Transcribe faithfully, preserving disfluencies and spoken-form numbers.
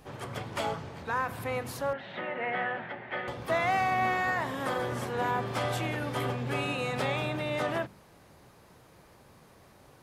Life ain't so shitty. There's a lot that you can be.